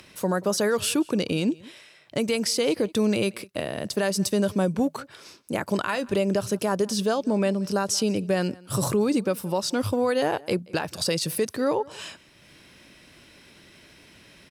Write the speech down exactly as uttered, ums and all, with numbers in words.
voor, maar ik was daar heel erg zoekende in. En ik denk zeker toen ik uh, twintig twintig mijn boek ja, kon uitbrengen, dacht ik, ja, dit is wel het moment om te laten zien, ik ben gegroeid, ik ben volwassener geworden. Ik blijf nog steeds een fit girl.